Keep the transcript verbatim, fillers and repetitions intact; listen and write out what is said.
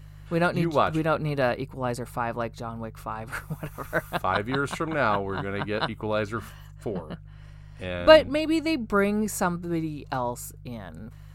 We don't need we don't need a Equalizer five like John Wick five or whatever. Five years from now, we're gonna get Equalizer four. And but maybe they bring somebody else in.